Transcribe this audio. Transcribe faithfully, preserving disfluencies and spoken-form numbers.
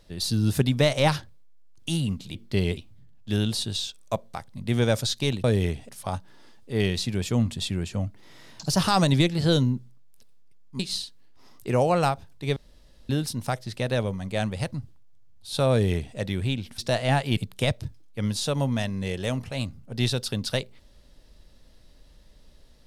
side. Fordi hvad er egentlig det ledelsesopbakning? Det vil være forskelligt øh, fra øh, situation til situation. Og så har man i virkeligheden et overlap. Det kan være, at ledelsen faktisk er der, hvor man gerne vil have den. Så øh, er det jo helt... Hvis der er et, et gap, jamen så må man øh, lave en plan, og det er så trin tre.